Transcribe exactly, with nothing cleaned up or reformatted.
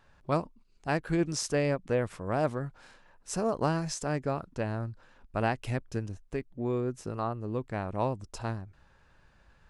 Well, I couldn't stay up there forever, so at last I got down, but I kept in the thick woods and on the lookout all the time.